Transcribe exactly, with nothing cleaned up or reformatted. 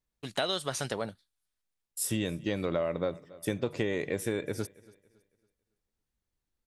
Resultados bastante buenos. Sí, entiendo, la verdad. Siento que ese, eso